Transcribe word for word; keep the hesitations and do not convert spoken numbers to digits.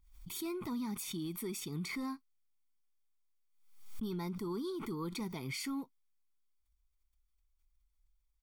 天都要骑自行车。你们读一读这本书。